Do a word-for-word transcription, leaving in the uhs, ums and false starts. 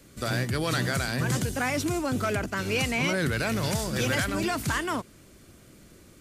¿eh? Qué buena cara, ¿eh? Bueno, tú traes muy buen color también, ¿eh? Hombre, el verano, el Tienes verano. muy lozano.